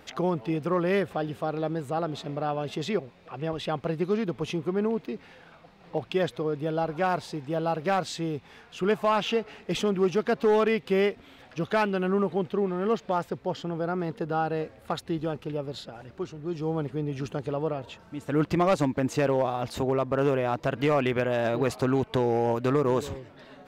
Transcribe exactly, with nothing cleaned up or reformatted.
Sconti dietro lì, fargli fare la mezzala mi sembrava, sì, sì, abbiamo, siamo partiti così, dopo cinque minuti ho chiesto di allargarsi, di allargarsi sulle fasce e sono due giocatori che giocando nell'uno contro uno nello spazio possono veramente dare fastidio anche agli avversari. Poi sono due giovani, quindi è giusto anche lavorarci. Mister, l'ultima cosa, un pensiero al suo collaboratore, a Tardioli, per questo lutto doloroso.